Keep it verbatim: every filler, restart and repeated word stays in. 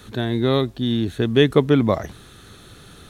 Tengo que se ve copil bai.